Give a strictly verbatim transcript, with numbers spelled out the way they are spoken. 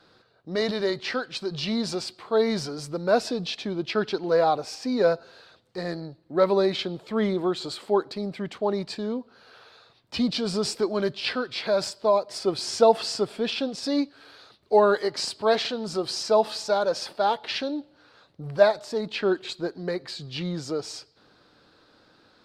made it a church that Jesus praises. The message to the church at Laodicea in Revelation three, verses fourteen through twenty-two, teaches us that when a church has thoughts of self-sufficiency or expressions of self-satisfaction, that's a church that makes Jesus